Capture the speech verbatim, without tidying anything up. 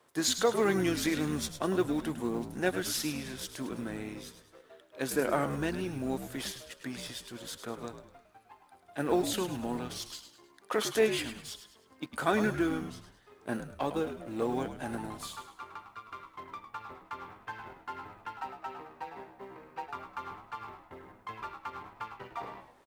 Discovering New Zealand's underwater world never ceases to amaze, as there are many more fish species to discover, and also mollusks, crustaceans, echinoderms, and other lower animals.